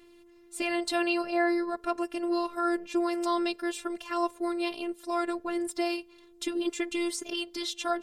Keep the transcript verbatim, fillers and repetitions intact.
San Antonio area Republican Will Hurd joined lawmakers from California and Florida Wednesday to introduce a discharge